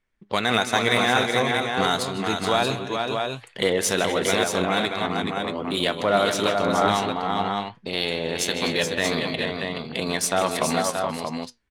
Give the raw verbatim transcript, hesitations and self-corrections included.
Ponen la sangre en alto, más un ritual, eh, se la vuelven a tomar y, con- y ya por habérsela tomado, eh, se convierte en, en, en esa famosa.